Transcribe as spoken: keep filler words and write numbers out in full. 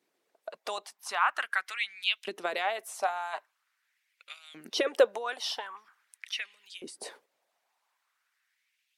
тот театр, который не притворяется э, чем-то большим, чем он есть.